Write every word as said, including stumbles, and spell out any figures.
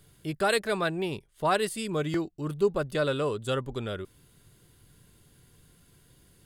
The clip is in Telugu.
ఈ కార్యక్రమాన్ని ఫారిసీ మరియు ఉర్దూ పద్యాలలో జరుపుకున్నారు.